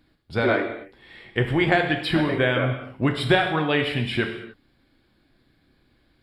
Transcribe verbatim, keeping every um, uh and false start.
Is that right? A, if we had the two of them, so. which that relationship